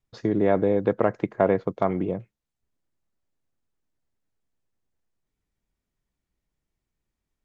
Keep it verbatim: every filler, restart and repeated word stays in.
posibilidad de, de practicar eso también.